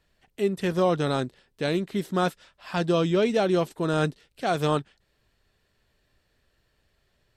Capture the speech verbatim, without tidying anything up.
انتظار دارند در این کریسمس هدایایی دریافت کنند که از آن